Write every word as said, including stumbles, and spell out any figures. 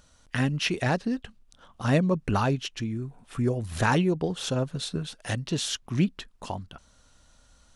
And she added, I am obliged to you for your valuable services and discreet conduct.